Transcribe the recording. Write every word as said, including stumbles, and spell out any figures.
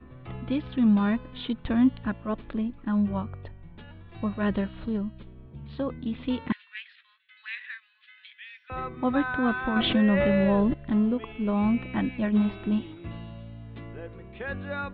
This remark, she turned abruptly and walked, or rather flew, so easy and graceful were her movements, over to a portion of the wall and looked long and earnestly